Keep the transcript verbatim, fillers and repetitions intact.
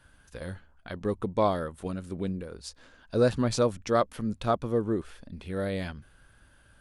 There, I broke a bar of one of the windows. I let myself drop from the top of a roof, and here I am.